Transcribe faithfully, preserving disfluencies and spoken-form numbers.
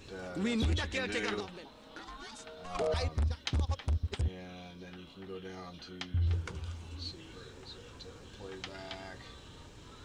Uh, we need a caretaker government. Um, and then you can go down to, let's see, where is it? Uh, playback.